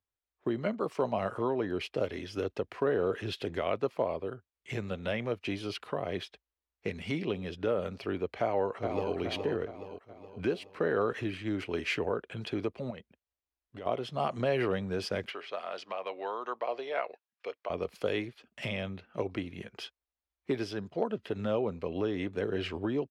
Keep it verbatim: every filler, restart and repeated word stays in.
Remember from our earlier studies that the prayer is to God the Father in the name of Jesus Christ, and healing is done through the power of the Holy Spirit. This prayer is usually short and to the point. God is not measuring this exercise by the word or by the hour, but by the faith and obedience. It is important to know and believe there is real